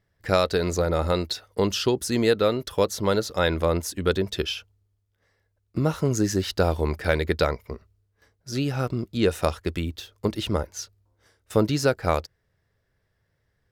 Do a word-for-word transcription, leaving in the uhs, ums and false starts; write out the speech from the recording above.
Karte in seiner Hand und schob sie mir dann trotz meines Einwands über den Tisch. »Machen Sie sich darum keine Gedanken. Sie haben Ihr Fachgebiet und ich meins. Von dieser Karte